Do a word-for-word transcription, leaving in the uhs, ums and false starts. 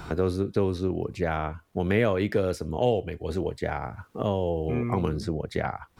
都是都是我家，我没有一个什么哦，美国是我家，哦，嗯、澳门是我家，